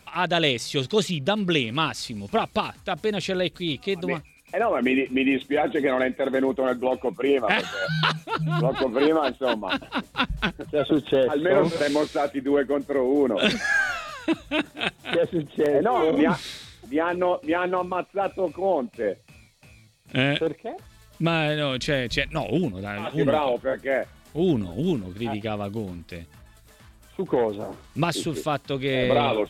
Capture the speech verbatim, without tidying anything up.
ad Alessio, così d'amblè, Massimo, però pa, appena ce l'hai qui, che domani... Eh no, ma mi, mi dispiace che non è intervenuto nel blocco prima, perché il blocco prima, insomma, che è successo? Almeno saremmo stati due contro uno. Che è successo? Eh no, mi, ha, mi, hanno, mi hanno ammazzato Conte. Eh, perché? Ma no, c'è, c'è no, uno, dai, ah, uno. Bravo, perché? Uno, uno criticava Conte. Su cosa? Ma sul sì, fatto che... Eh, bravo,